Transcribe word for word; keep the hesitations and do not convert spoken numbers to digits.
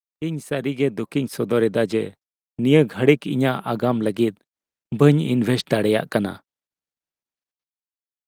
ᱤᱧ ᱥᱟᱹᱨᱤᱜᱮ ᱫᱩᱠᱤᱧ ᱥᱚᱫᱚᱨ ᱮᱫᱟ ᱡᱮ ᱱᱤᱭᱟᱹ ᱜᱷᱟᱹᱲᱤᱡ ᱤᱧᱟᱹᱜ ᱟᱜᱟᱢ ᱞᱟᱹᱜᱤᱫ ᱵᱟᱹᱧ ᱤᱱᱵᱷᱮᱥᱴ ᱫᱟᱲᱮᱭᱟᱜ ᱠᱟᱱᱟ ᱾